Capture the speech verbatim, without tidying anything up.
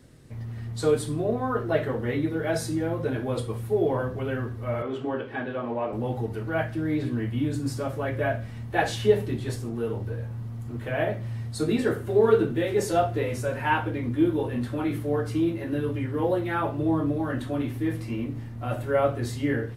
So it's more like a regular S E O than it was before, where there, uh, it was more dependent on a lot of local directories and reviews and stuff like that. That shifted just a little bit, okay? So these are four of the biggest updates that happened in Google in twenty fourteen, and they'll be rolling out more and more in twenty fifteen uh, throughout this year.